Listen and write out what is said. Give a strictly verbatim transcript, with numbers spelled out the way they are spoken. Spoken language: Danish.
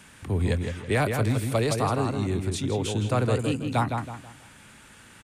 på her. Ja, fordi, fra det jeg startede i, for ti år siden, der har det været en lang